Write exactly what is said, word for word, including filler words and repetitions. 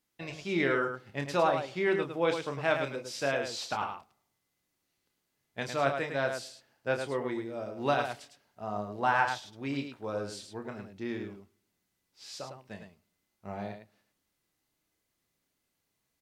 hear until I hear the voice from heaven that says, stop. And so I think that's that's where we uh, left uh, last week was we're going to do something, all right?